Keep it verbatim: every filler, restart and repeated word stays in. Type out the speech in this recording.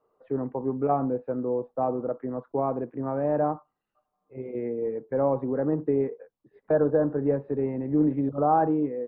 un po' più blanda, essendo stato tra prima squadra e primavera, e, però sicuramente spero sempre di essere negli undici titolari e